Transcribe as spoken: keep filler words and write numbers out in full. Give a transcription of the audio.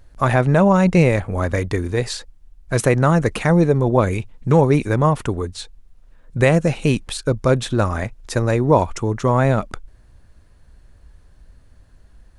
I have no idea why they do this, as they neither carry them away nor eat them afterwards. There the heaps of buds lie till they rot or dry up.